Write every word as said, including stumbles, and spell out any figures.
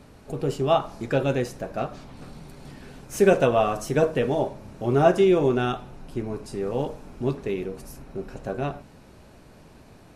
今年はいかがでしたか？姿は違っても同じような気持ちを持っている方が